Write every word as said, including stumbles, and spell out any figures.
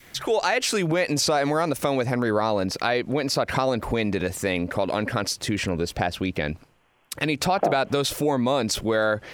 It's cool. I actually went and saw, and we're on the phone with Henry Rollins. I went and saw Colin Quinn did a thing called Unconstitutional this past weekend. And he talked about those four months where